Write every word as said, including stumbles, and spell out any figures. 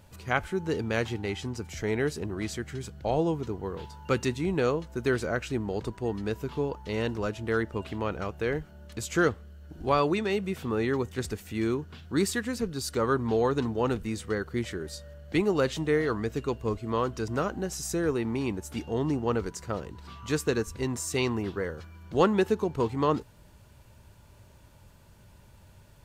captured the imaginations of trainers and researchers all over the world. But did you know that there's actually multiple mythical and legendary Pokemon out there? It's true. While we may be familiar with just a few, researchers have discovered more than one of these rare creatures. Being a legendary or mythical Pokemon does not necessarily mean it's the only one of its kind, just that it's insanely rare. One mythical Pokemon